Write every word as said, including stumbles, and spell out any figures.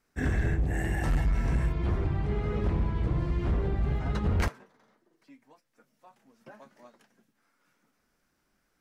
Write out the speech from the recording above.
What the fuck was that? What, what?